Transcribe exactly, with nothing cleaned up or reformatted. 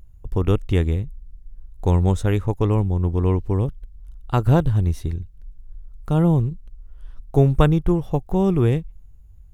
পদত্যাগে কৰ্মচাৰীসকলৰ মনোবলৰ ওপৰত আঘাত হানিছিল কাৰণ কোম্পানীটোৰ সকলোৱে